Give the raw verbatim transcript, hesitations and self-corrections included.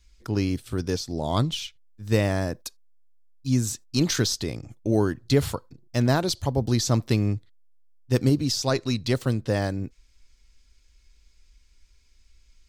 for this launch that is interesting or different. And that is probably something that may be slightly different than